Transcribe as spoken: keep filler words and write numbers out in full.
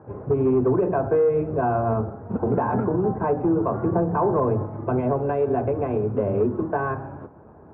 Thì Rủ Rê Cà Phê uh, cũng đã cúng khai trương vào trước tháng sáu rồi, và ngày hôm nay là cái ngày để chúng ta